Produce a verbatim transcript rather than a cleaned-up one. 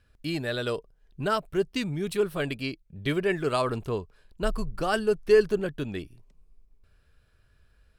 ఈ నెలలో నా ప్రతి మ్యూచువల్ ఫండ్కి డివిడెండ్లు రావడంతో నాకు గాల్లో తేలుతున్నట్టుంది.